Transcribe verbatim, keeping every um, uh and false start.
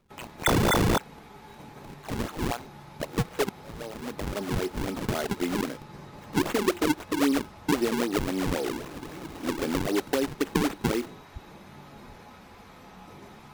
enlightenment by the unit. Which indicates the unit within the living mode. You can now replace the first place